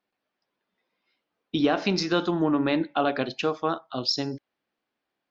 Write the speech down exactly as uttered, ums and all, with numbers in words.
Hi ha fins i tot un monument a la carxofa al centre.